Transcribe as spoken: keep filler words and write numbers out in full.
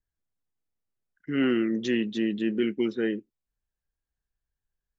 हम्म। जी जी जी, बिल्कुल सही।